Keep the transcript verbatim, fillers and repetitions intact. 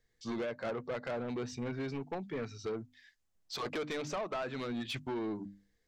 lugar caro pra caramba assim, às vezes não compensa, sabe? Só que eu tenho saudade, mano, de tipo